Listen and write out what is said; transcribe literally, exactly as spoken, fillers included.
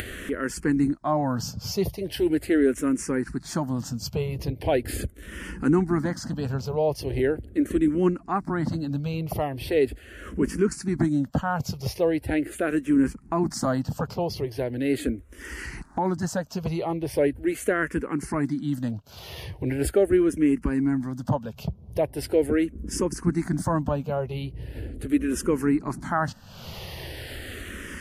We are spending hours sifting through materials on site with shovels and spades and pikes. A number of excavators are also here, including one operating in the main farm shed, which looks to be bringing parts of the slurry tank flatted unit outside for closer examination. All of this activity on the site restarted on Friday evening, when a discovery was made by a member of the public. That discovery, subsequently confirmed by Gardaí to be the discovery of part